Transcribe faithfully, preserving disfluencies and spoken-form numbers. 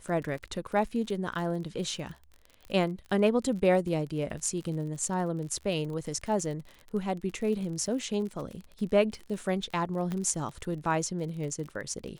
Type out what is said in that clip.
Frederick took refuge in the island of Ischia, and, unable to bear the idea of seeking an asylum in Spain with his cousin, who had betrayed him so shamefully, he begged the French admiral himself to advise him in his adversity.